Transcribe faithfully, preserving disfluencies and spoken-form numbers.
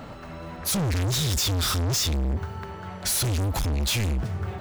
纵然疫情横行，虽有恐惧，